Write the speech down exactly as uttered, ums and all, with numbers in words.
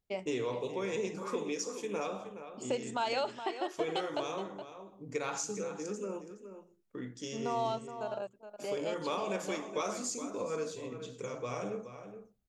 Eu acompanhei do começo ao final Você desmaiou? e foi normal, graças a Deus não, porque Nossa, foi é, é normal, né? Foi quase cinco horas de, de trabalho.